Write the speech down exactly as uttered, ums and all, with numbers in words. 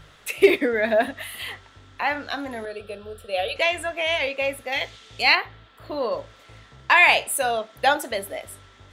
Tira, I'm, I'm in a really good mood today. Are you guys okay? Are you guys good? Yeah? Cool. All right, so down to business.